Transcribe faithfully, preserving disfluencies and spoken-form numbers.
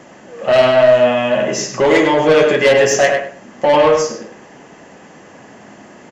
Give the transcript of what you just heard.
uh, is going over to the other side. Pause.